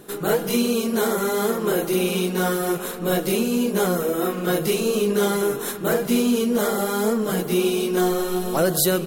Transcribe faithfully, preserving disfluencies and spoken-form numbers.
Medina Medina Medina Medina Medina Medina Ajab